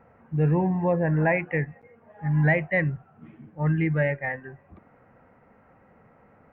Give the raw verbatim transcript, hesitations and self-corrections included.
The room was enlightened enlightened only by a candle.